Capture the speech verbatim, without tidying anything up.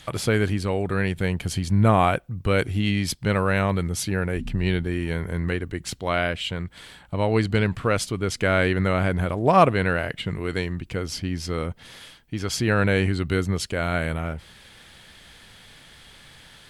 Not to say that he's old or anything, because he's not, but he's been around in the C R N A community and, and made a big splash. And I've always been impressed with this guy, even though I hadn't had a lot of interaction with him, because he's a, he's a C R N A who's a business guy. And I,